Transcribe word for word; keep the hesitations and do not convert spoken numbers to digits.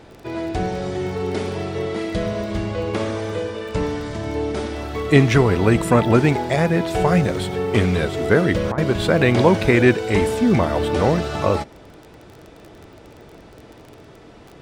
Enjoy lakefront living at its finest in this very private setting located a few miles north of